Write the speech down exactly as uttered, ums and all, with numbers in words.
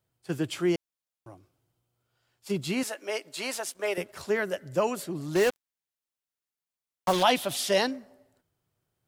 to the tree in Abram. See, Jesus made, Jesus made it clear that those who live a life of sin,